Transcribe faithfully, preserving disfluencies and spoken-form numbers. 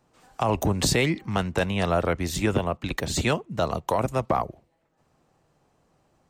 El Consell mantenia la revisió de l'aplicació de l'acord de pau.